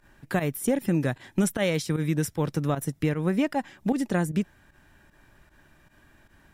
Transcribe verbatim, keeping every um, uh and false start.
Кайтсерфинга, настоящего вида спорта двадцать первого века, будет разбит